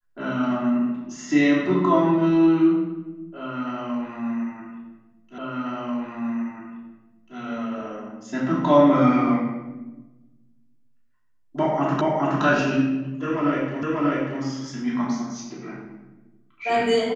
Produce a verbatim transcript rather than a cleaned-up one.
Euh, c'est un peu comme euh, euh, euh, euh, c'est un peu comme euh, bon en tout, en tout cas je donne-moi la réponse, donne-moi la réponse, c'est mieux comme ça, s'il te plaît. Je-